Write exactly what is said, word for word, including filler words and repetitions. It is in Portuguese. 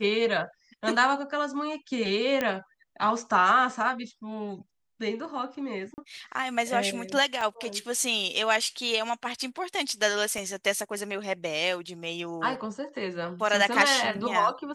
munhequeira, andava com aquelas munhequeiras, All Star, sabe? Tipo, bem do rock mesmo. Ai, mas eu acho muito É, legal, porque, tipo assim, eu acho que é uma parte importante da adolescência ter essa coisa meio rebelde, meio ai, com certeza. fora Se da você não é do caixinha. rock,